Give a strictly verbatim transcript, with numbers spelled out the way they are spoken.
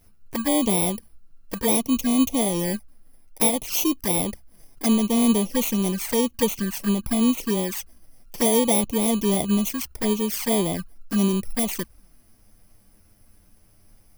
the Burbab, the black and tan carrier, Eric's sheepdog, and the gander hissing at a safe distance from the pen's heels, carried out the idea of Missus Poser's solo in an impressive